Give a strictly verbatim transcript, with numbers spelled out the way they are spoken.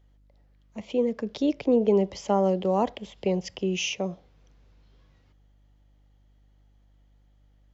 афина какие книги написал эдуард успенский еще